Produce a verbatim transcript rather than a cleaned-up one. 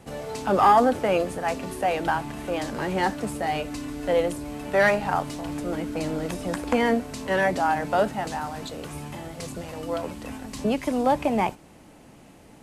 Of all the things that I can say about the Phantom, I have to say that it is very helpful to my family because Ken and our daughter both have allergies, and it has made a world of difference. You can look in that